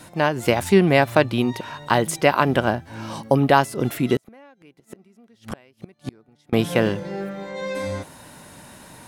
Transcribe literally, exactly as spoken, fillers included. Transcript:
sehr viel mehr verdient als der andere. Um das und vieles mehr geht es in diesem Gespräch mit Jürgen Schmechel.